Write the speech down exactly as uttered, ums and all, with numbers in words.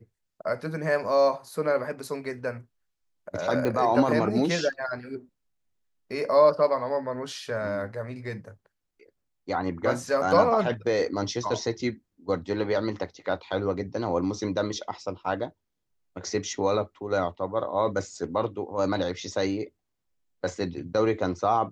آه، توتنهام، اه سون، انا بحب سون جدا. بتحب بقى آه، انت عمر فاهمني كده مرموش؟ يعني. ايه، اه طبعا عمر مرموش آه، جميل جدا. يعني بجد بس يا انا ترى انت. بحب مانشستر اه. سيتي. جوارديولا بيعمل تكتيكات حلوه جدا. هو الموسم ده مش احسن حاجه، ما كسبش ولا بطوله يعتبر، اه بس برضه هو ما لعبش سيء. بس الدوري كان صعب،